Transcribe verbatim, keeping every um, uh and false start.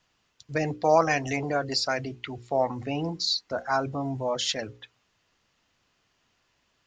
When Paul and Linda decided to form Wings, the album was shelved.